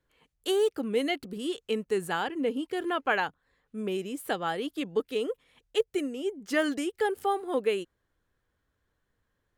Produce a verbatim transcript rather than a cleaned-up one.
ایک منٹ بھی انتظار نہیں کرنا پڑا! میری سواری کی بکنگ اتنی جلدی کنفرم ہو گئی!